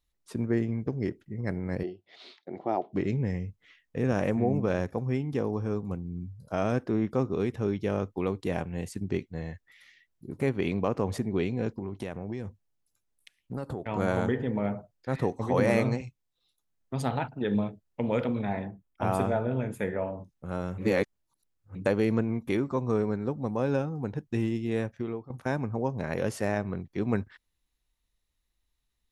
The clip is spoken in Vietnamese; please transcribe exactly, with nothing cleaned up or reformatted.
sinh viên tốt nghiệp cái ngành này, ngành khoa học biển này. Ý là em muốn Ừ. về cống hiến cho quê hương mình. Ở tôi có gửi thư cho Cù Lao Chàm nè, xin việc nè, cái viện bảo tồn sinh quyển ở Cù Lao Chàm, không biết không? Nó thuộc Không, không ờ, biết nhưng mà nó thuộc không biết Hội nhưng mà An nó ấy. nó xa lắc vậy mà ông ở trong này, ông sinh ra Ờ, lớn lên Sài Gòn. ờ, Ừ. thì tại vì mình kiểu con người mình lúc mà mới lớn mình thích đi ờ, phiêu lưu khám phá, mình không có ngại ở xa, mình kiểu mình